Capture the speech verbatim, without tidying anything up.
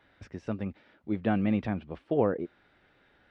It's something we've done many times before.